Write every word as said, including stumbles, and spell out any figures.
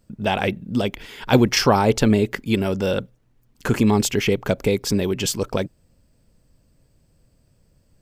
that I like. I would try to make, you know, the Cookie Monster shaped cupcakes, and they would just look like